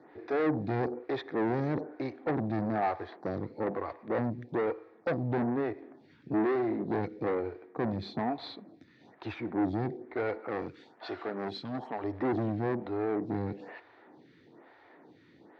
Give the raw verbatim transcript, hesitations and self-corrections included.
de escribir y ordenar esta obra, donc de ordonner les euh, connaissances qui supposaient que euh, ces connaissances sont les dérivés de, de